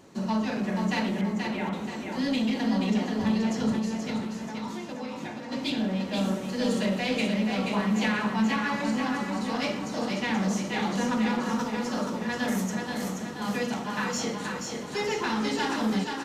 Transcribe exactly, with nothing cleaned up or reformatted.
好久以后再聊，再聊，再聊，就是里面的某一种它一个厕所是这样，就定了一个，就是水杯给了一个玩家，玩家他就是他怎么说，哎，厕所现在有人死掉了，所以他们要他们去厕所，看那人，看那人，然后就会找到他，发现，发现，所以这款游戏算是我们。